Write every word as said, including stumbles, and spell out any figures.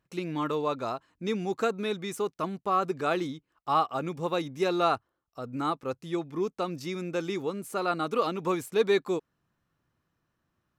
Cycling ಮಾಡೋವಾಗ ನಿಮ್ ಮುಖದ್ಮೇಲ್ ಬೀಸೋ ತಂಪಾದ್ ಗಾಳಿ, ಆ ಅನುಭವ ಇದ್ಯಲ್ಲ, ಅದ್ನ ಪ್ರತಿಯೊಬ್ರೂ ತಮ್ ಜೀವನ್ದಲ್ಲಿ ಒಂದ್ಸಲನಾದ್ರೂ ಅನುಭವಿಸ್ಲೇಬೇಕು.